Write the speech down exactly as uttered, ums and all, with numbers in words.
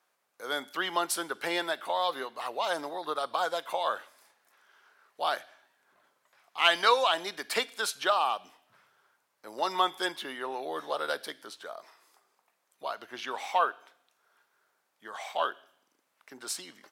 And then three months into paying that car off, you go, why in the world did I buy that car? Why? I know I need to take this job. And one month into it, you're, Lord, why did I take this job? Why? Because your heart, your heart can deceive you.